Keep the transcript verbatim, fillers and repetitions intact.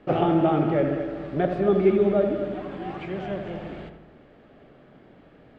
खानदान कह लें, मैक्सिमम यही होगा जी।